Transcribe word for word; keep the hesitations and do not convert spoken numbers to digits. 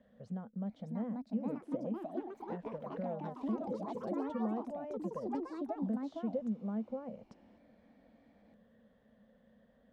There's not much in that, you would say. After a girl has fainted, she likes to lie quiet a bit. But she didn't lie quiet.